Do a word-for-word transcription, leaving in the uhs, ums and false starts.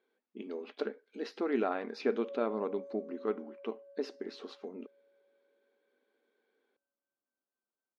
Inoltre, le storyline si adattavano ad un pubblico adulto e spesso sfondo.